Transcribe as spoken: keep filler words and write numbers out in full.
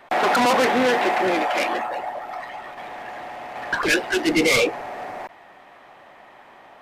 So come over here to communicate with me. Just for the today.